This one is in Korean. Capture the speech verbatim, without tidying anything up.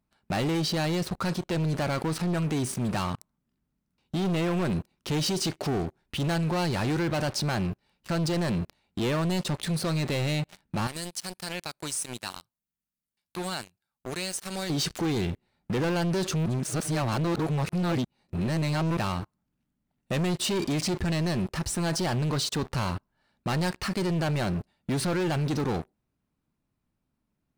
말레이시아에 속하기 때문이다라고 설명돼 있습니다. 이 내용은 개시 직후 비난과 야유를 받았지만 현재는 예언의 적중성에 대해 많은 찬탄을 받고 있습니다. 또한 올해 삼월 이십구일 네덜란드 중림서시아 와노동어 흉널이 내냉합니다. 엠에이치 십칠 편에는 탑승하지 않는 것이 좋다. 만약 타게 된다면 유서를 남기도록